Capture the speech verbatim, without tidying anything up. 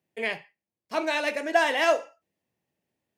ยังไงทำงานอะไรกันไม่ได้แล้ว